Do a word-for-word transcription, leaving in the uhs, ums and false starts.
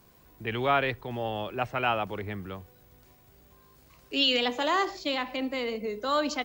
De lugares como La Salada, por ejemplo. Y de La Salada llega gente desde todo Villa